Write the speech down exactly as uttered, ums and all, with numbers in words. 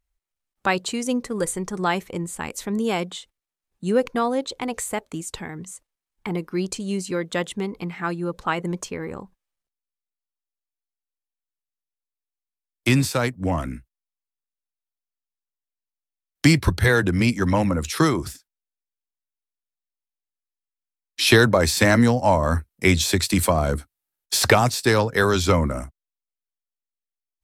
By choosing to listen to life insights from the edge, you acknowledge and accept these terms and agree to use your judgment in how you apply the material. Insight one. Be prepared to meet your moment of truth. Shared by Samuel R., age sixty-five, Scottsdale, Arizona.